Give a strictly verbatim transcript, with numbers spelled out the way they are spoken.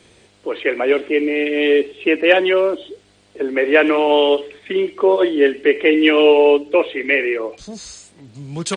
Pues si el mayor tiene siete años, el mediano cinco y el pequeño dos y medio. Uf, mucho